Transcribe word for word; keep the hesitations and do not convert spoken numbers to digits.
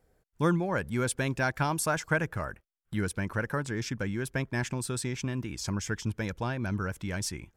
Learn more at usbank.com slash credit card. U S Bank credit cards are issued by U S Bank National Association N D. Some restrictions may apply. Member F D I C.